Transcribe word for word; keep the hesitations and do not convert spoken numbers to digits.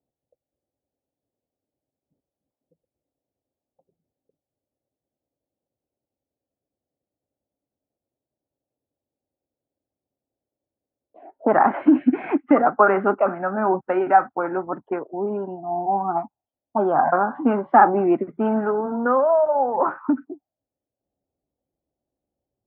¿Será, será por eso que a mí no me gusta ir a pueblo? Porque, uy, no, allá, o sea, vivir sin luz, no.